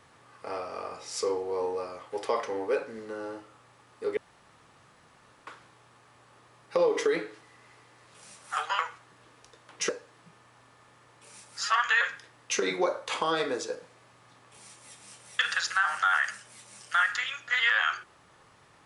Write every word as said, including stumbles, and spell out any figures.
Uh, so we'll uh, we'll talk to him a bit, and uh, you'll get. Hello, Tree. Hello. Tree. Sunday. Tree, what time is it? It is now nine nineteen p m